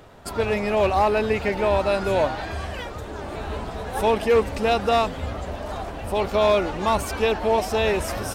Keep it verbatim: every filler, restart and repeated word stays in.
Det spelar ingen roll, alla är lika glada ändå. Folk är uppklädda, folk har masker på sig,